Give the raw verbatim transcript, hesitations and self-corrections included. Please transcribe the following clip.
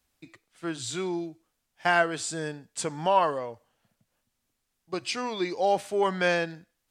for Zoo, Harrison tomorrow. But truly, all four men